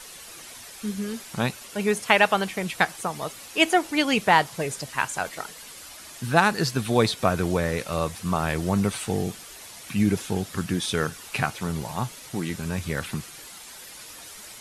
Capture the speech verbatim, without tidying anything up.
Mm-hmm. Right? Like he was tied up on the train tracks almost. It's a really bad place to pass out drunk. That is the voice, by the way, of my wonderful, beautiful producer, Catherine Law, who you're going to hear from